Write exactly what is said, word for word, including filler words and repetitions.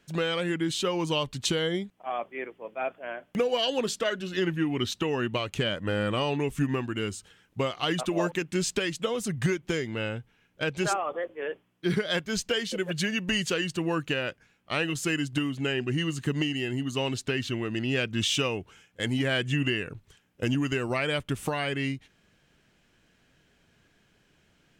Man, I hear this show is off the chain. Oh, beautiful. About time. You know what? I want to start this interview with a story about Cat, man. I don't know if you remember this, but I used to work at this station. No, it's a good thing, man. At this, no, that's good. At this station in Virginia Beach I used to work at, I ain't going to say this dude's name, but he was a comedian. He was on the station with me, and he had this show, and he had you there. And you were there right after Friday.